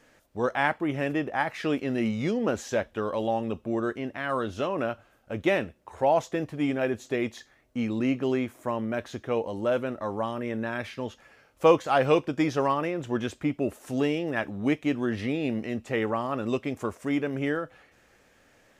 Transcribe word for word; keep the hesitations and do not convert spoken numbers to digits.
were apprehended actually in the Yuma sector along the border in Arizona. Again, crossed into the United States illegally from Mexico, eleven Iranian nationals. Folks, I hope that these Iranians were just people fleeing that wicked regime in Tehran and looking for freedom here.